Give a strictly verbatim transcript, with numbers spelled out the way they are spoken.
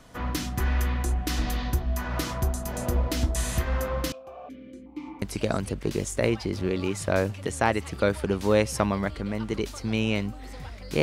To get onto bigger stages really, so decided to go for The Voice. Someone recommended it to me, and